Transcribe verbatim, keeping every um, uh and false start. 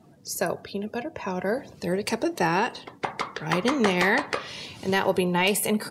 So peanut butter powder, third a cup of that, right in there, and that will be nice and